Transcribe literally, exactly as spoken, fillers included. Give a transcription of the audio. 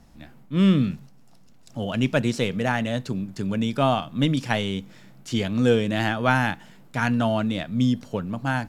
เนี่ยอืมโอ้อันนี้ปฏิเสธไม่ได้นะถึงถึงวันนี้ก็ไม่มีใครเถียงเลยนะฮะว่าการนอนเนี่ยมีผลมาก